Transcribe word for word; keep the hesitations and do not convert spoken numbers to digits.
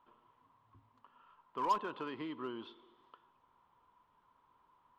The writer to the Hebrews